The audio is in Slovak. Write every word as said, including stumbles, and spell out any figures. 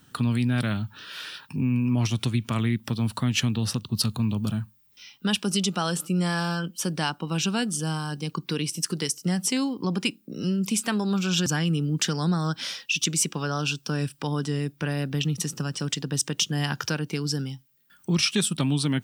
ako novinár a možno to vypálí potom v konečnom dôsledku celkom dobre. Máš pocit, že Palestína sa dá považovať za nejakú turistickú destináciu? Lebo ty, ty si tam bol možno, že za iným účelom, ale že či by si povedal, že to je v pohode pre bežných cestovateľov, či to bezpečné a ktoré tie územie? Určite sú tam územia,